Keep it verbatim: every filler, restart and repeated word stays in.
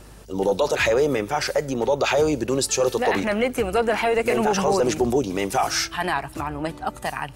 المضادات الحيويه ما ينفعش ادي مضاد حيوي بدون استشاره الطبيب. لا احنا بندي مضاد الحيوي ده كانه بونبوني. خلاص ده مش بونبوني، ما ينفعش. هنعرف معلومات اكتر عن